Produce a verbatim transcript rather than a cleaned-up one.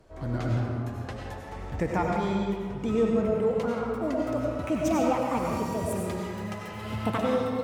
anak-anak. Tetapi dia berdoa untuk kejayaan kita semua. Tetapi